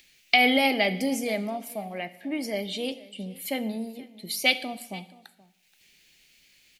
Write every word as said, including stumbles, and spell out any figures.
Elle est la deuxième enfant la plus âgée d'une famille de sept enfants.